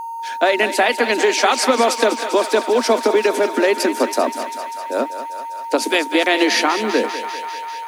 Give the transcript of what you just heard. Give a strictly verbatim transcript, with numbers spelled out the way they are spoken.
In den Zeitungen steht, schaut mal, was der, was der Botschafter wieder für ein Blödsinn verzapft. Ja? Das wäre eine Schande.